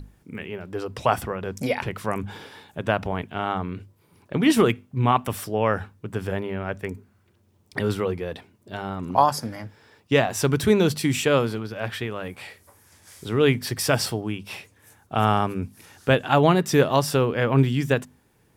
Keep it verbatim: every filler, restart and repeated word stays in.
you know, there's a plethora to yeah. pick from at that point. Um, and we just really mopped the floor with the venue. I think it was really good. Um, awesome, man. Yeah. So between those two shows, it was actually like it was a really successful week. Um, but I wanted to also I wanted to use that